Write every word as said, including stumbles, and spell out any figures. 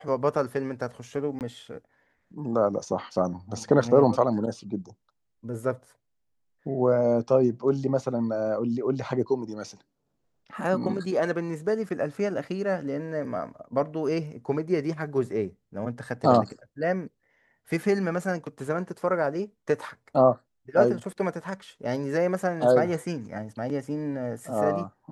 هو بطل فيلم انت هتخش له، مش لا لا صح فعلا، بس كان يعني اختيارهم فعلا مناسب جدا. بالظبط. وطيب قول لي مثلا، قول لي قول لي حاجه كوميدي مثلا. حاجة مم. كوميدي، انا بالنسبة لي في الألفية الأخيرة، لأن ما- برضو ايه الكوميديا دي حاجة جزئية، لو انت خدت اه بالك الأفلام في فيلم مثلا كنت زمان تتفرج عليه تضحك، اه دلوقتي لو ايوه شفته ما تضحكش، يعني زي مثلا اسماعيل ايوه ياسين، يعني اسماعيل ياسين آه، السلسلة دي اه